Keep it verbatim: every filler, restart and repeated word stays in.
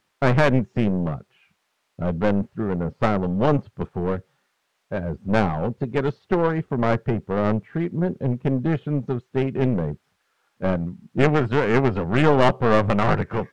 I hadn't seen much. I'd been through an asylum once before, as now, to get a story for my paper on treatment and conditions of state inmates. And it was, it was a real upper of an article.